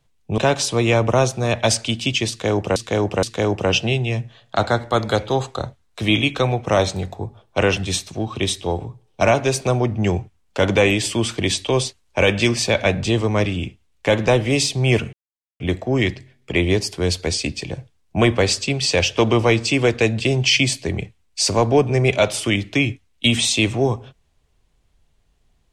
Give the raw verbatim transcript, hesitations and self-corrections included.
но как своеобразное аскетическое упражнение, а как подготовка к великому празднику Рождеству Христову, радостному дню, когда Иисус Христос родился от Девы Марии, когда весь мир ликует, приветствуя Спасителя. Мы постимся, чтобы войти в этот день чистыми, свободными от суеты и всего,